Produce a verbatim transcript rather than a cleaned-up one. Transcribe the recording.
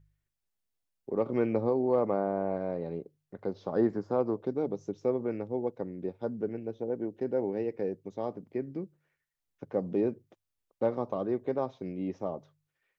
ورغم ان هو ما يعني ما كانش عايز يساعده وكده، بس بسبب ان هو كان بيحب منة شلبي وكده، وهي كانت مساعدة جده، فكان بيضغط عليه وكده عشان يساعده.